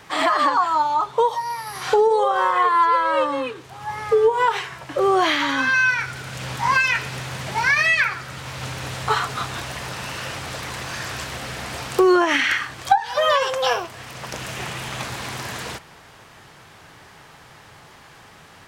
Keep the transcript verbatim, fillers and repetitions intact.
Oh. Oh. Wow. Wow. Wow.